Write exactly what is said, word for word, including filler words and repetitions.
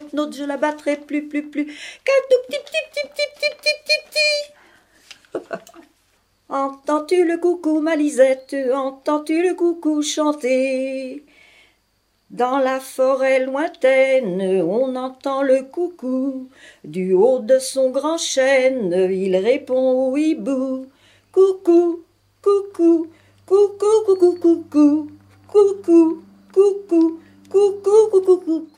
note, je la battrai plus, plus, plus. Qu'un tout petit, petit, petit, petit, petit, petit, petit. Entends-tu le coucou, ma Lisette? Entends-tu le coucou chanter? Dans la forêt lointaine, on entend le coucou. Du haut de son grand chêne, il répond au hibou. Coucou, coucou, coucou, coucou, coucou, coucou, coucou, coucou, coucou, coucou.